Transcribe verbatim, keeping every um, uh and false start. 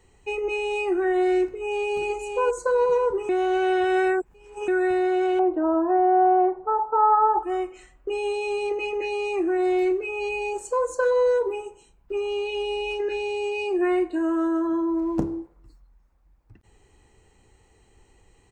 Mi, re, mi, fa, sol, mi, re, mi, re, do, re, fa, fa, re, mi, mi, mi, re, mi, sol, sol, mi, mi, mi, re, do.